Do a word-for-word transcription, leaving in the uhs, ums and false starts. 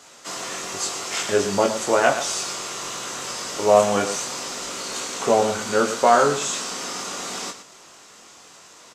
It has mud flaps along with chrome Nerf bars.